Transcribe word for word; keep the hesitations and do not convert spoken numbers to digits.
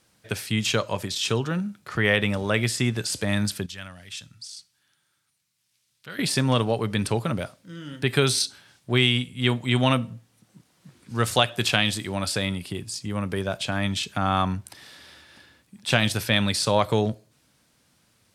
the future of his children, creating a legacy that spans for generations. Very similar to what we've been talking about, mm. because we you you want to reflect the change that you want to see in your kids. You want to be that change, um, change the family cycle.